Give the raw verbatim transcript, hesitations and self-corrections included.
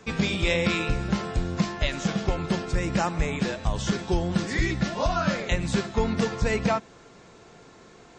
En ze komt op twee kamelen als ze komt. En ze komt op twee kamelen.